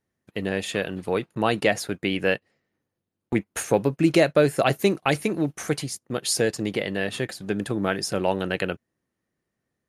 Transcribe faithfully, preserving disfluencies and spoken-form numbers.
Inertia and VoIP. My guess would be that we probably get both. I think I think we'll pretty much certainly get Inertia because they've been talking about it so long, and they're going to